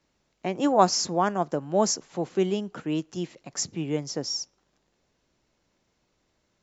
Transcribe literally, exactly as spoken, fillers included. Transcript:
and it was one of the most fulfilling creative experiences